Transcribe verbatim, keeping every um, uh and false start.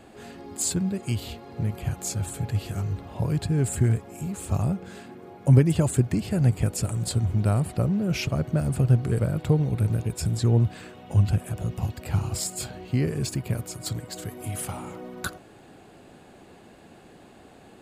zünde ich eine Kerze für dich an. Heute für Eva. Und wenn ich auch für dich eine Kerze anzünden darf, dann schreib mir einfach eine Bewertung oder eine Rezension unter Apple Podcast. Hier ist die Kerze zunächst für Eva.